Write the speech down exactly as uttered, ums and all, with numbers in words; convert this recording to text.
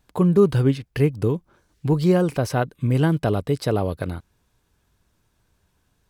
ᱠᱩᱱᱰᱩ ᱫᱷᱟᱹᱵᱤᱡ ᱴᱨᱮᱠ ᱫᱚ ᱵᱩᱜᱤᱭᱟᱞ ᱛᱟᱥᱟᱫ ᱢᱮᱞᱟᱱ ᱛᱟᱞᱟᱛᱮ ᱪᱟᱞᱟᱣ ᱟᱠᱟᱱᱟ ᱾